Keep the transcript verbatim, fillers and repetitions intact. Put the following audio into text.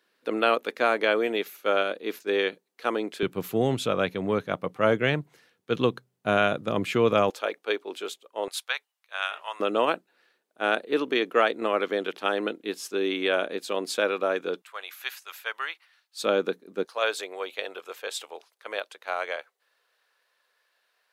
them know at the cargo inn if uh, if they're coming to perform so they can work up a program. But look, uh, I'm sure they'll take people just on spec uh, on the night. Uh, it'll be a great night of entertainment. It's the uh, it's on Saturday the twenty-fifth of February, so the the closing weekend of the festival. Come out to Cargo.